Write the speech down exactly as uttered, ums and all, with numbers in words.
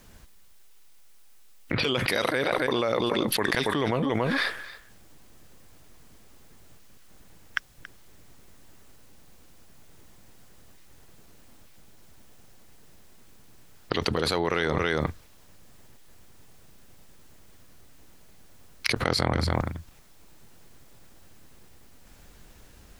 De la carrera, por, la, la, por cálculo humano, lo malo. Pero te parece aburrido, aburrido. ¿Qué pasa, man?